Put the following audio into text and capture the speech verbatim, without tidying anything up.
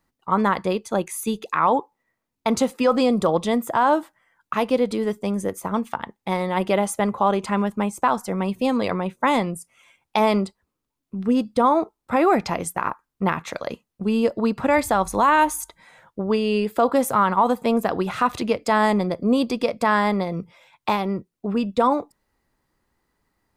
on that day to like seek out and to feel the indulgence of, I get to do the things that sound fun and I get to spend quality time with my spouse or my family or my friends. And we don't prioritize that naturally. We we put ourselves last. We focus on all the things that we have to get done and that need to get done. And, and we don't